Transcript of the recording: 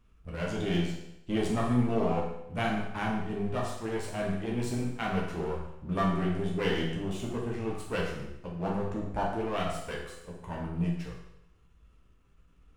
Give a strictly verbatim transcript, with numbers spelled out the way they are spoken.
But as it is, he is nothing more than an industrious and innocent amateur blundering his way to a superficial expression of one or two popular aspects of common nature.